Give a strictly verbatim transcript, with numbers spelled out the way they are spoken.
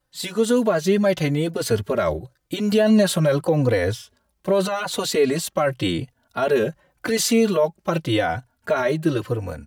जिगुजौ बाजि मायथाइनि बोसोरफोराव इन्डियान नेशनेल कंग्रेस, प्रजा स'शियेलिस्ट पार्टी आरो कृषि लोक पार्टीआ गाहाय दोलोफोरमोन।